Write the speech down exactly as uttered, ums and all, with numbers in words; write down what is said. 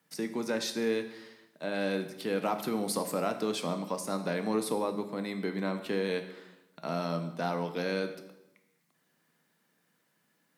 هفته گذشته که ربط به مسافرت داشت و من میخواستم در این مورد صحبت بکنیم، ببینم که در واقع